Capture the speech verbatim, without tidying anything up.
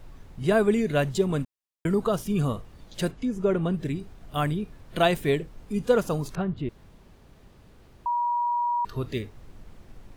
यावेळी राज्यमंत्री रेणुका सिंह, छत्तीसगड मंत्री आणि ट्रायफेड इतर संस्थांचे होते.